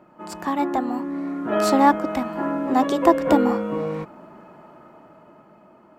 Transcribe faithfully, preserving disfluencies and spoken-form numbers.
疲れても辛くても泣きたくても